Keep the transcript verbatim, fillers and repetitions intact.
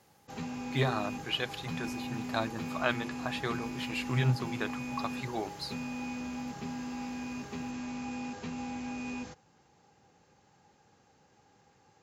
Gerhard beschäftigte sich in Italien vor allem mit archäologischen Studien sowie der Topographie Roms.